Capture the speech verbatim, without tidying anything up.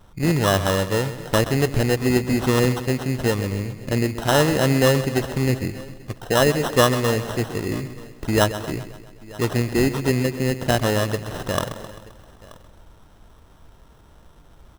Meanwhile, however, quite independently of these arrangements in Germany, and entirely unknown to this committee, a private astronomer in Sicily, Piazzi, is engaged in making a catalogue of the stars.